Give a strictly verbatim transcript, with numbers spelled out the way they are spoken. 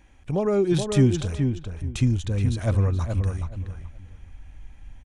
Tomorrow is Tomorrow Tuesday. Is Tuesday. Tuesday is ever a lucky day.